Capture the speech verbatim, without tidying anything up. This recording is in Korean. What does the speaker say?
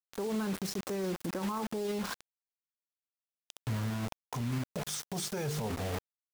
조그만 도시들 구경하고. 음, 그럼 호스에서 뭐